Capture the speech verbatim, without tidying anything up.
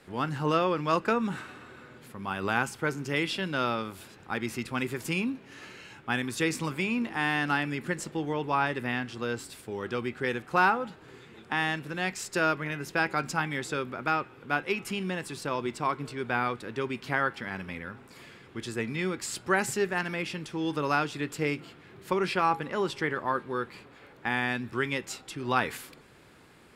One, hello and welcome from my last presentation of I B C twenty fifteen. My name is Jason Levine, and I am the Principal Worldwide Evangelist for Adobe Creative Cloud. And for the next, uh, bringing this back on time here, so about, about eighteen minutes or so, I'll be talking to you about Adobe Character Animator, which is a new expressive animation tool that allows you to take Photoshop and Illustrator artwork and bring it to life.